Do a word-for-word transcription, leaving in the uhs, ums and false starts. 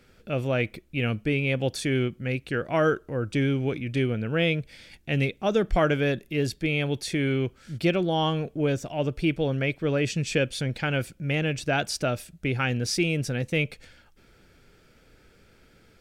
of like, you know, being able to make your art or do what you do in the ring. And the other part of it is being able to get along with all the people and make relationships and kind of manage that stuff behind the scenes. And I think